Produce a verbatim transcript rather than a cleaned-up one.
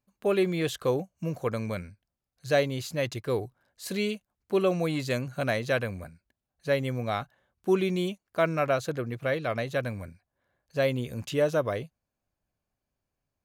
पलिमियोसखौ मुंख'दोंमोन, जायनि सिनायथिखौ श्री पुलुमयीजों होनाय जादोंमोन, जायनि मुङा पुलीनि कन्नाडा सोदोबनिफ्राय लानाय जादोंमोन, जायनि ओंथिया जाबाय